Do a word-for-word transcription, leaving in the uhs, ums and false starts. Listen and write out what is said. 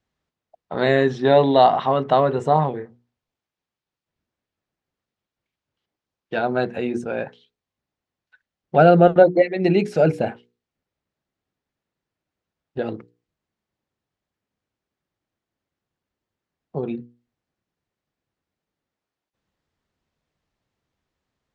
ماشي يلا حاول تعود يا صاحبي. يا عم هات اي سؤال. وانا المره الجايه مني ليك سؤال سهل. يلا. قول لي.